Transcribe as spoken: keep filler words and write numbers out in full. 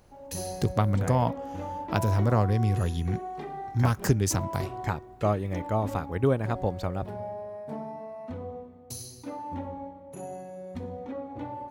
ถูกป่ะมันก็อาจจะทำให้เราได้มีรอยยิ้มมากขึ้นด้วยซ้ำไปครับก็ยังไงก็ฝากไว้ด้วยนะครับผมสำหรับ